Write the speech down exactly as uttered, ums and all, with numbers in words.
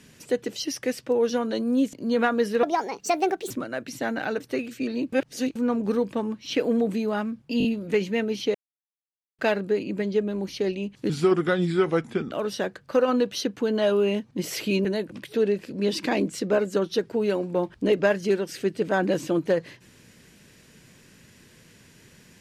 Niestety wszystko jest położone, nic nie mamy zrobione, żadnego pisma napisane, ale w tej chwili z pewną grupą się umówiłam i weźmiemy się karby i będziemy musieli zorganizować ten orszak. Korony przypłynęły z Chin, których mieszkańcy bardzo oczekują, bo najbardziej rozchwytywane są te